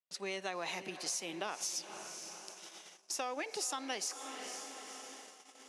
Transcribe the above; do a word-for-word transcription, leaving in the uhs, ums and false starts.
where they were happy to send us. So I went to Sunday school.